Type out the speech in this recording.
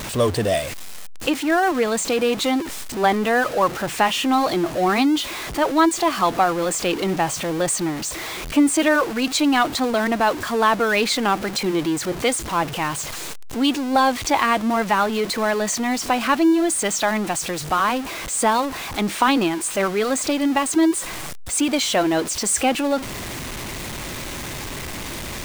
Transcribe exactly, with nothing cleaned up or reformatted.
Flow today. If you're a real estate agent, lender, or professional in Orange that wants to help our real estate investor listeners, consider reaching out to learn about collaboration opportunities with this podcast. We'd love to add more value to our listeners by having you assist our investors buy, sell, and finance their real estate investments. See the show notes to schedule a